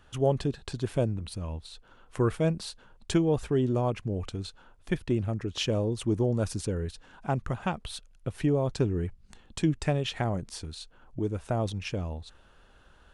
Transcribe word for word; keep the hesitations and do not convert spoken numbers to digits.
wanted to defend themselves. For offence, two or three large mortars, fifteen hundred shells with all necessaries, and perhaps a few artillery, two ten-inch howitzers with a thousand shells.